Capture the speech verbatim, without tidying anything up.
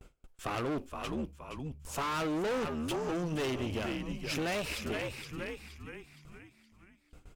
Fallo, Fallo, Fallo, Fallo, unweniger, schlecht, schlecht, schlecht, schlecht.